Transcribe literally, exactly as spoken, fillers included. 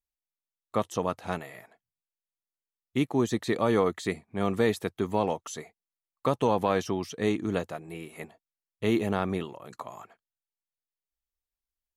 Katsovat häneen. Ikuisiksi ajoiksi ne on veistetty valoksi. Katoavaisuus ei yletä niihin, ei enää milloinkaan.